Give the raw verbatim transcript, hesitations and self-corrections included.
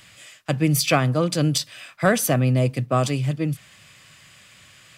had been strangled and her semi-naked body had been